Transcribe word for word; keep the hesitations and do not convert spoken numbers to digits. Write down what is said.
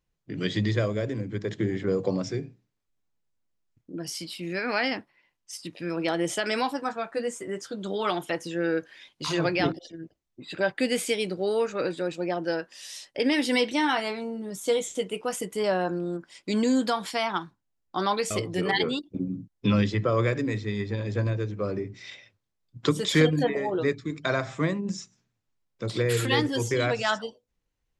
Moi, j'ai déjà regardé, mais peut-être que je vais recommencer. Bah, si tu veux, ouais. Si tu peux regarder ça. Mais moi, en fait, moi, je regarde que des, des trucs drôles, en fait. Je, je Ah, regarde, ok. je, je regarde que des séries drôles. Je, je- je regarde. euh, Et même, j'aimais bien. Il y avait une série, c'était quoi? C'était euh, Une nounou d'enfer. En anglais, Ah, c'est ok, The ok. Nanny. Non, j'ai pas regardé, mais j'ai, j'ai- j'en ai entendu parler. Donc, C'est tu très, aimes très les, drôle. les trucs à la Friends? Donc, les, les Friends aussi, je opéras. regardais.